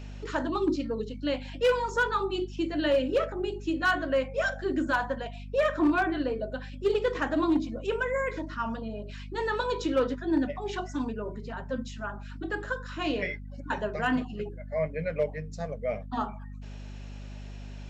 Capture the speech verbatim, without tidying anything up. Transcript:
खदमंग जिलो चिकले इवं सा ना मी थी दले या कमी थी दा दले या कगजा दले या कमर दले लगा इलिका खदमंग जिलो इमरर था थामने न नमंग जिलो जखन न पंगशप संमिलो गजा अतर छरान मत खख है अदर रन इलिका हां ने लॉगिन सा लगा हां